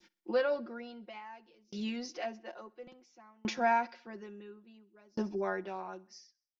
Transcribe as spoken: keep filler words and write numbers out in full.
"Little Green Bag" is used as the opening soundtrack for the movie "Reservoir Dogs".